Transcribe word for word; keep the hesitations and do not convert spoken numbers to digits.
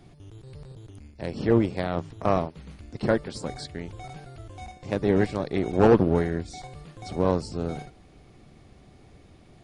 And here we have um, the character select screen. We had the original eight World Warriors, as well as the